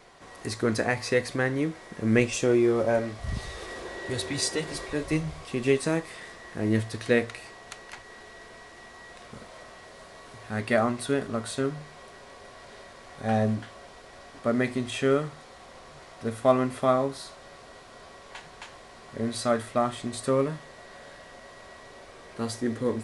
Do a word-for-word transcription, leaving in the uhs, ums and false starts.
is go into X C X menu and make sure your um, U S B stick is plugged in to your J TAG, and you have to click uh, get onto it like so, and by making sure the following files are inside Flash Installer. That's the important